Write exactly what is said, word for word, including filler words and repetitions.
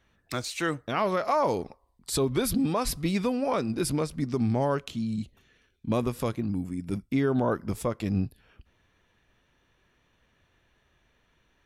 That's true. And I was like, oh, so this must be the one. This must be the marquee motherfucking movie. The earmark, the fucking